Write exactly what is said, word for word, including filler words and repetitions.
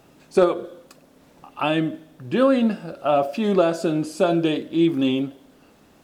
So I'm doing a few lessons Sunday evening